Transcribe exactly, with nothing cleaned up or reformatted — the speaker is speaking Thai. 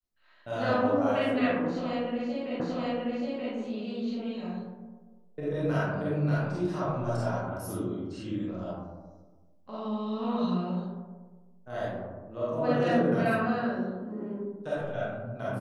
เราเป็นหนังใช่ไหมมันไม่ใช่เป็นมันไม่ใช่เป็นซีรีส์ใช่ไหมคะเป็นเป็นหนังเป็นหนังที่ทำมาจากหนังสืออีกทีหนึ่งอะครับอ๋อเหรอคะใช่ครับแล้วก็มันมันจะเป็นหนัง ดราม่าอืมใช่เป็นหนังหนัง